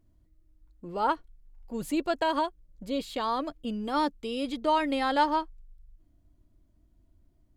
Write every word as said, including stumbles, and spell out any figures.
वाह्! कुसी पता हा जे श्याम इन्ना तेज दौड़ने आह्‌ला हा?